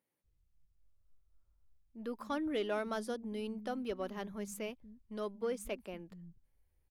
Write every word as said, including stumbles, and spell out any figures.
দুখন ৰে'লৰ মাজত ন্যূনতম ব্যৱধান হৈছে নব্বৈ ছেকেণ্ড।